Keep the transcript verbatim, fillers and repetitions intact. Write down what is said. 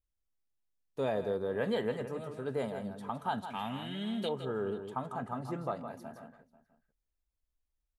对对对，人家人家周星驰的电影，你常看常都是常看常新吧，应该算是。